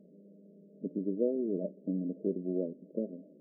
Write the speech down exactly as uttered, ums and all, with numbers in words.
which is a very relaxing and affordable way to travel.